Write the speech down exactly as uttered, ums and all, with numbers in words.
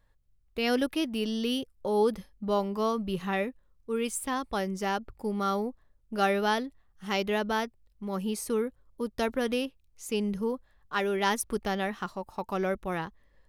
তেওঁলোকে দিল্লী, অউধ, বংগ, বিহাৰ, উৰিষ্যা, পঞ্জাব, কুমাওঁ, গড়ৱাল, হায়দৰাবাদ, মহীশূৰ, উত্তৰ প্ৰদেশ, সিন্ধু আৰু ৰাজপুতানাৰ শাসকসকলৰ পৰা